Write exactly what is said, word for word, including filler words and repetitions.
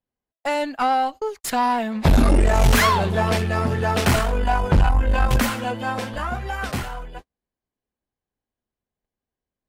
and all time.